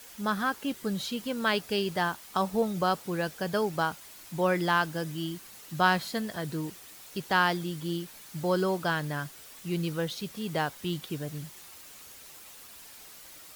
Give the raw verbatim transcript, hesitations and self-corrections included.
ꯃꯍꯥꯛꯀꯤ ꯄꯨꯟꯁꯤꯒꯤ ꯃꯥꯏꯀꯩꯗ ꯑꯍꯣꯡꯕ ꯄꯨꯔꯛꯀꯗꯧꯕ ꯕꯣꯔꯂꯥꯒꯒꯤ ꯚꯥꯁꯟ ꯑꯗꯨ ꯏꯇꯥꯂꯤꯒꯤ ꯕꯣꯂꯣꯒꯅ ꯌꯨꯅꯤꯚꯔꯁꯤꯇꯤꯗ ꯄꯤꯈꯤꯕꯅꯤ꯫